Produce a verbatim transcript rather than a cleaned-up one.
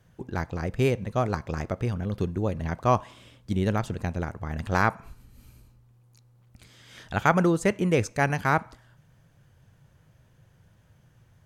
หลากหลายเพศและก็หลากหลายประเภทของนักลงทุนด้วยนะครับก็ยินดีต้อนรับสู่การตลาดวายนะครับเอาละครับมาดูเซตอินเด็กซ์กันนะครับ